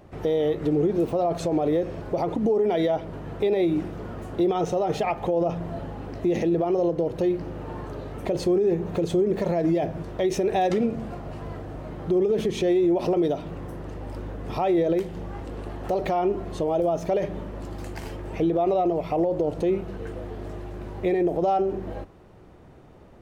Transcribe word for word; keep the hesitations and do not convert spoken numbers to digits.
ee jamhuuriyadda federaalka Soomaaliyeed waxaan ku boorinayaa inay iimaansadaan shacabkooda iyo xildhibaanada la doortay kalsoonida kalsoonina ka raadiyaan aysan aadin dawladda shisheeye iyo wax la mid ah maxaa yeelay dalkan Soomaali waa iska leh xildhibaanadana waxaa loo doortay inay noqdaan